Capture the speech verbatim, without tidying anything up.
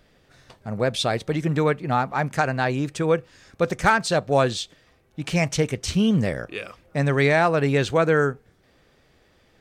on websites. But you can do it. You know, I'm, I'm kind of naive to it. But the concept was you can't take a team there. Yeah. And the reality is whether